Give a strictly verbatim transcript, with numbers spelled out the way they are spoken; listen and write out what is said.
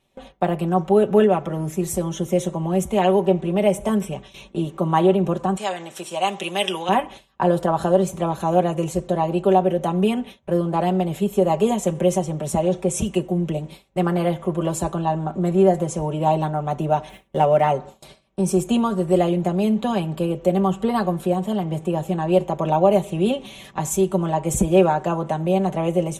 para que no vuelva a producirse un suceso como este, algo que en primera instancia y con mayor importancia beneficiará en primer lugar a los trabajadores y trabajadoras del sector agrícola, pero también redundará en beneficio de aquellas empresas y empresarios que sí que cumplen de manera escrupulosa con las medidas de seguridad y la normativa laboral. Insistimos desde el Ayuntamiento en que tenemos plena confianza en la investigación abierta por la Guardia Civil, así como la que se lleva a cabo también a través del